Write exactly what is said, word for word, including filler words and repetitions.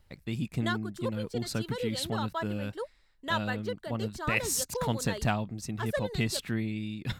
that he can, you know, also produce one of the um, one of the best concept albums in hip hop history.